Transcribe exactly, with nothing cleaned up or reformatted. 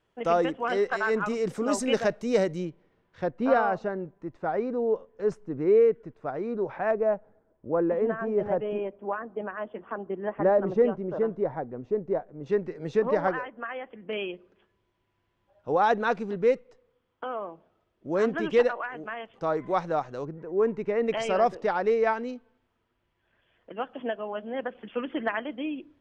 طيب انت الفلوس اللي خدتيها دي خدتيها آه. عشان تدفعي له قسط بيت، تدفعي له حاجه، ولا انت خدتي بيت وعندي معاش الحمد لله؟ لا مش انت مش انت يا حاجه، مش انت مش انت مش انت يا حاجه. هو قاعد معايا في البيت. هو قاعد معاكي في البيت؟ اه. وانت كده طيب واحده واحده، وانت كانك أيوة صرفتي عليه يعني؟ الوقت احنا جوزناه، بس الفلوس اللي عليه دي